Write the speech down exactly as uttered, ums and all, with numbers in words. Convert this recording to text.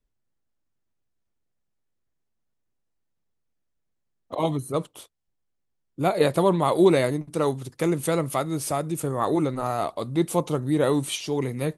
اه بالظبط. لا يعتبر معقولة، يعني انت لو بتتكلم فعلا في عدد الساعات دي فمعقولة. انا قضيت فترة كبيرة قوي في الشغل هناك،